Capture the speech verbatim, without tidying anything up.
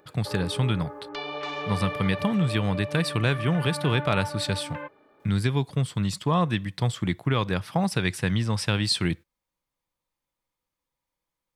Constellation de Nantes. Dans un premier temps, nous irons en détail sur l'avion restauré par l'association. Nous évoquerons son histoire débutant sous les couleurs d'Air France avec sa mise en service sur les